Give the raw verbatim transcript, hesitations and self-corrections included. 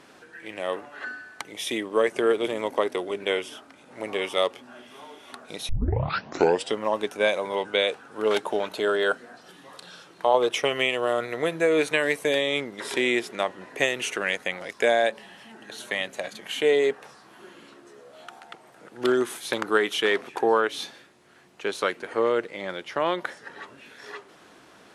you know, you can see right through it. It doesn't even look like the windows, windows up. You can see costume, and I'll get to that in a little bit. Really cool interior. All the trimming around the windows and everything, you can see it's not been pinched or anything like that. Just fantastic shape. Roof's in great shape, of course, just like the hood and the trunk.